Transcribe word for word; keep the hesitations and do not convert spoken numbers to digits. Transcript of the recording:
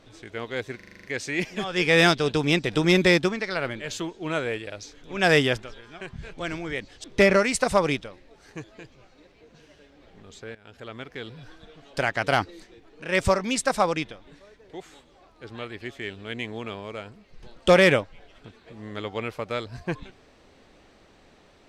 Si tengo que decir que sí... No, di que no, tú, tú miente, tú miente, tú miente claramente. Es una de ellas. Una de ellas, entonces, ¿no? Bueno, muy bien. ¿Terrorista favorito? No sé, Angela Merkel. Tracatrá. ¿Reformista favorito? Uf, es más difícil, no hay ninguno ahora. ¿Torero? Me lo pones fatal.